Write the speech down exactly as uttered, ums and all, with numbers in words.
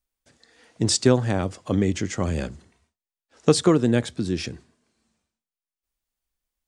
and still have a major triad. Let's go to the next position.